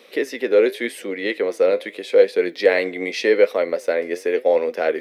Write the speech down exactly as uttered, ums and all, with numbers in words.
کسی که داره توی سوریه که مثلا توی کشورش داره جنگ میشه بخوایم مثلا یه سری قانون تعریف